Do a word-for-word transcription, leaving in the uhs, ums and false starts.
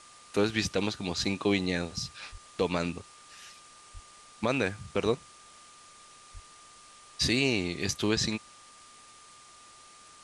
Entonces visitamos como cinco viñedos tomando. Mande, perdón. Sí, estuve cinco.